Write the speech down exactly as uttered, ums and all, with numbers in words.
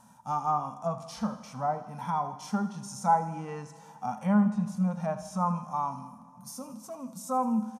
uh, uh, of church, right, and how church and society is. Uh, Arrington Smith had some, um, some, some, some